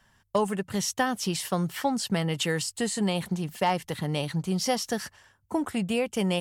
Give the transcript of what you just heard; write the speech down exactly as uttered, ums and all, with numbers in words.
Over de prestaties van fondsmanagers tussen negentien vijftig en negentien zestig concludeert in